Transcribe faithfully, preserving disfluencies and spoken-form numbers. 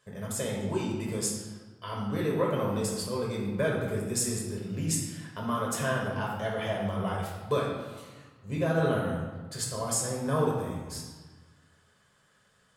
And I'm saying we because I'm really working on this and slowly getting better because this is the least amount of time that I've ever had in my life. But we got to learn to start saying no to things.